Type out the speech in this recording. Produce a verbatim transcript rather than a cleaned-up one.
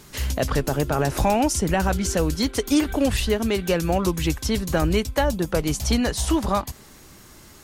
Préparé par la France et l'Arabie Saoudite, il confirme également l'objectif d'un État de Palestine souverain.